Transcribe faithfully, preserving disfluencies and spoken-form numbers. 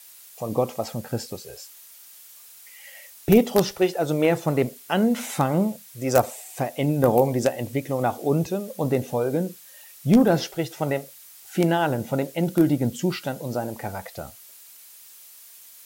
von Gott, was von Christus ist. Petrus spricht also mehr von dem Anfang dieser Veränderung, dieser Entwicklung nach unten und den Folgen. Judas spricht von dem finalen, von dem endgültigen Zustand und seinem Charakter.